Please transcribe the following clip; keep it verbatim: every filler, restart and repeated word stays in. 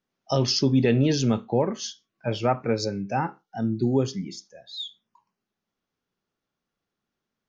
El sobiranisme cors es va presentar amb dues llistes.